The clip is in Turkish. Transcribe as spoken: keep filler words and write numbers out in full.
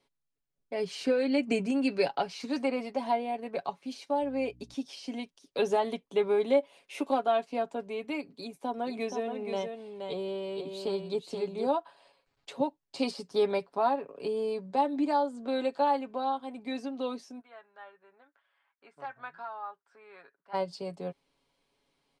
Ya şöyle dediğin gibi aşırı derecede her yerde bir afiş var ve iki kişilik özellikle böyle şu kadar fiyata diye de insanların göz İnsanların göz önüne önüne e, şey e, şey get getiriliyor. Çok çeşit yemek var. E, ben biraz böyle galiba hani gözüm doysun diyenlerdenim. E, Hı serpme hı. kahvaltıyı tercih ediyorum.